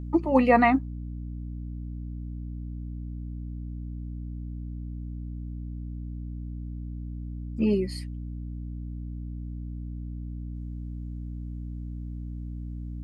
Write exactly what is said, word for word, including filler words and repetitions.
In Puglia, né? Isso.